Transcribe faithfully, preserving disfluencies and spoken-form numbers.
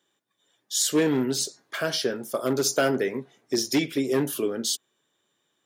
Swym's passion for understanding is deeply influenced